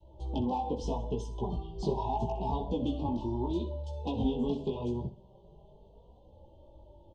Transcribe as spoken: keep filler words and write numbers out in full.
and lack of self-discipline. So help them become great at handling failure.